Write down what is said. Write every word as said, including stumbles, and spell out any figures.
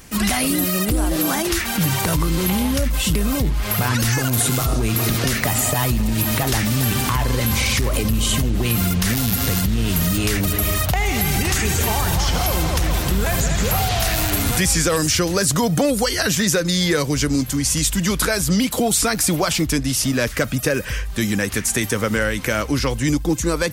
Dahil ay dagoloniot dulu Bandung subak we tuku kasai ni kalami arem show emission we ni penye yew. Hey, this is our show. Let's go. This is our show. Let's go. Bon voyage les amis. Roger Muntu ici. Studio treize, micro cinq, c'est Washington D C, la capitale de United States of America. Aujourd'hui, nous continuons avec